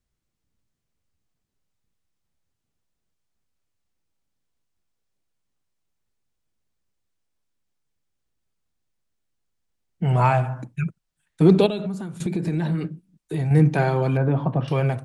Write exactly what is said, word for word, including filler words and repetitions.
معاك. طب انت إيه رايك مثلا في فكره ان احنا، ان انت، ولا ده خطر شويه انك